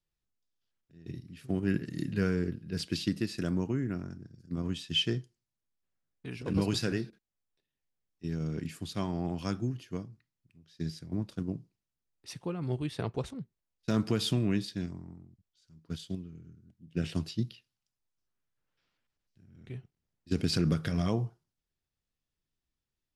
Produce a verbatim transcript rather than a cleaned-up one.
Et ils font la, la spécialité, c'est la morue, là, la morue séchée, Et je vois la pas ce morue que c'est. salée. Et euh, ils font ça en ragoût, tu vois. Donc c'est c'est vraiment très bon. C'est quoi la morue? C'est un poisson. C'est un poisson, oui, c'est un, c'est un poisson de, de l'Atlantique. Ok. Ils appellent ça le bacalao.